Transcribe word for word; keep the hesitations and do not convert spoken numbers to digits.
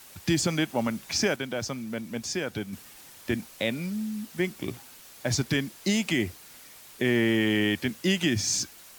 Det er sådan lidt, hvor man ser den der sådan, man, man ser den, den anden vinkel. Altså den ikke, øh, den ikke